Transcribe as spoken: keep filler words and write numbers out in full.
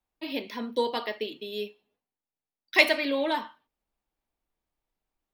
เห็นทำตัวปกติดีใครจะไปรู้ล่ะ